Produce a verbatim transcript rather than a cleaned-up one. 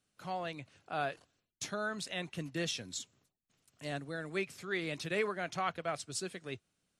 calling uh, terms and conditions. And we're in week three, and today we're going to talk about specifically